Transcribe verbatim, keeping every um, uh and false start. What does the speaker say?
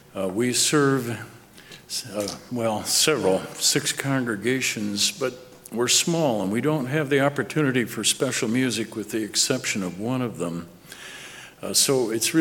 Uh, we serve, uh, well, several, six congregations, but we're small and we don't have the opportunity for special music with the exception of one of them. Uh, so it's really